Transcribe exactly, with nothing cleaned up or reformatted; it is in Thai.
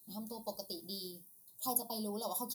ทำตัวปกติดีใครจะไปรู้หรอว่าเขา